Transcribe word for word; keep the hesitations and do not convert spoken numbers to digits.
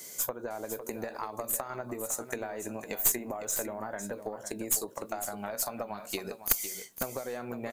ജാലകത്തിന്റെ അവസാന ദിവസത്തിലായിരുന്നു F C Barcelona രണ്ട് Portuguese super താരങ്ങളെ സ്വന്തമാക്കിയത്. നമുക്കറിയാം, മുന്നേ